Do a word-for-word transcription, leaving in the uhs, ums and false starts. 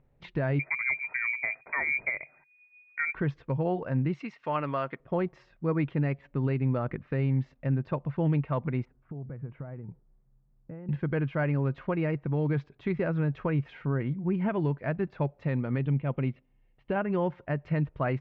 Day, Christopher Hall, and this is Finer Market Points, where we connect the leading market themes and the top performing companies for better trading. And for better trading on the twenty-eighth of August two thousand twenty-three, we have a look at the top ten momentum companies, starting off at tenth place